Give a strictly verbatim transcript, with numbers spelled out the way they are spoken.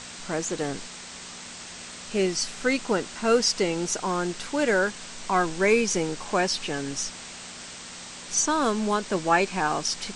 president. His frequent postings on Twitter are raising questions. Some want the White House to